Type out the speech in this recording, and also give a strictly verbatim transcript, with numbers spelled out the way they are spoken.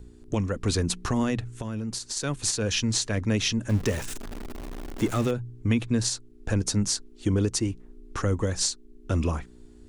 One represents pride, violence, self-assertion, stagnation, and death. The other, meekness, penitence, humility, progress, and life.